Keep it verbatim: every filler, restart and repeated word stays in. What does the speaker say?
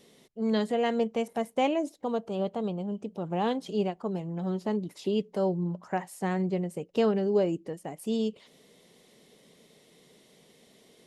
No solamente es pasteles, como te digo, también es un tipo brunch, ir a comernos un sanduchito, un croissant, yo no sé qué, unos huevitos así.